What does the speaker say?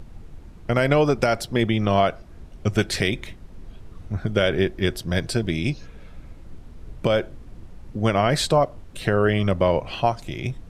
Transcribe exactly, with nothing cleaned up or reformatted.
And I know that that's maybe not the take that it, it's meant to be, but when I stopped caring about hockey,